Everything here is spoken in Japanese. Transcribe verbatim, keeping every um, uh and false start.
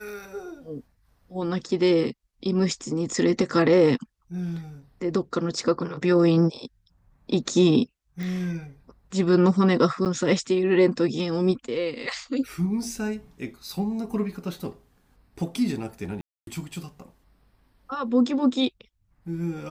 大泣きで医務室に連れてかれ、うん、で、どっかの近くの病院に行き、うん。自分の骨が粉砕しているレントゲンを見て、粉砕え、そんな転び方したの？ポッキーじゃなくて何？ぐちょぐちょだったの？あ、ボキボキ。うわ